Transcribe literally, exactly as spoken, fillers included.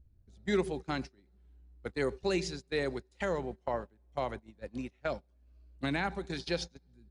It's a beautiful country, but there are places there with terrible poverty that need help. And Africa is just the,